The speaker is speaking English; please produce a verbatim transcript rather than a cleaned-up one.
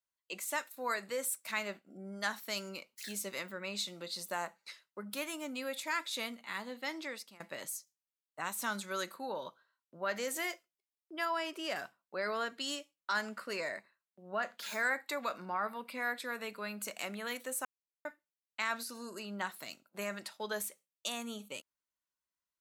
except for this kind of nothing piece of information, which is that we're getting a new attraction at Avengers Campus. That sounds really cool. What is it? No idea. Where will it be? Unclear. What character, what Marvel character are they going to emulate this on? Absolutely nothing. They haven't told us anything.